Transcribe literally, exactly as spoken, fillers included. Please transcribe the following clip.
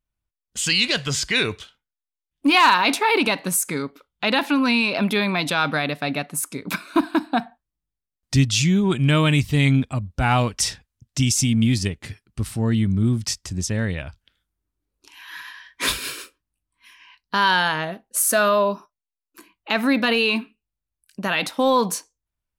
So you get the scoop. Yeah, I try to get the scoop. I definitely am doing my job right if I get the scoop. Did you know anything about D C music before you moved to this area? uh, so everybody that I told